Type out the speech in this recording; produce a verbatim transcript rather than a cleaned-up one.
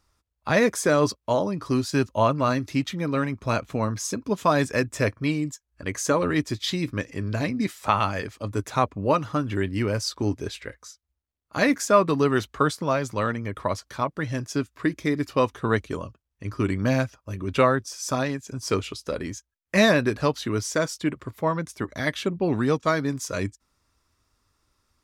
iXL's all-inclusive online teaching and learning platform simplifies EdTech needs and accelerates achievement in ninety-five of the top one hundred U S school districts. iXL delivers personalized learning across a comprehensive pre-K through twelve curriculum, including math, language arts, science, and social studies, and it helps you assess student performance through actionable real-time insights